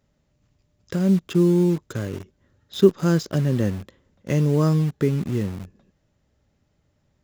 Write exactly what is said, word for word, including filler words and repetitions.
Tan Choo Kai Subhas Anandan and Hwang Peng Yuan